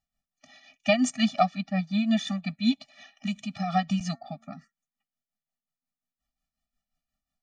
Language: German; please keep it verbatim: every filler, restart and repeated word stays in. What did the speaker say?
Gänzlich auf italienischem Gebiet liegt die Paradiso-Gruppe.